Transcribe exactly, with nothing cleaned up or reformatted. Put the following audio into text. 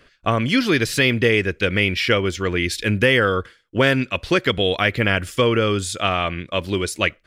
um, usually the same day that the main show is released. And there, when applicable, I can add photos um, of Lewis, like